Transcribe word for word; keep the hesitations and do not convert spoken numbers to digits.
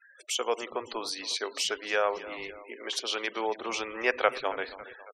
przewodni kontuzji się przewijał i, i myślę, że nie było drużyn nietrafionych